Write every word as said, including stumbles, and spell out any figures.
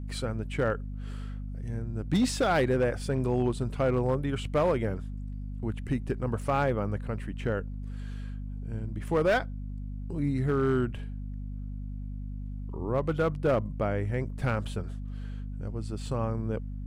weeks on the chart. And the B-side of that single was entitled Under Your Spell Again, which peaked at number five on the country chart. And before that, we heard Rub-a-Dub-Dub by Hank Thompson. That was a song that